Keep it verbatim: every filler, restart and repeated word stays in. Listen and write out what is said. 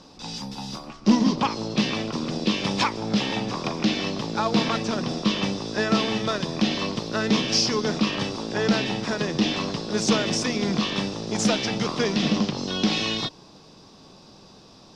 I want my turn, and I want money. I need sugar, and I need honey. And that's why I'm singing. It's such a good thing.